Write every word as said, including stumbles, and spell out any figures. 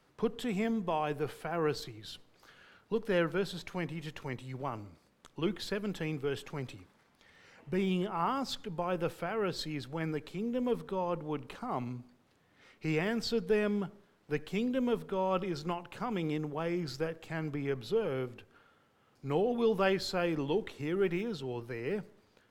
put to him by the Pharisees. Look there, verses twenty to twenty-one. Luke seventeen, verse twenty. Being asked by the Pharisees when the kingdom of God would come, he answered them, the kingdom of God is not coming in ways that can be observed, nor will they say, look, here it is, or there.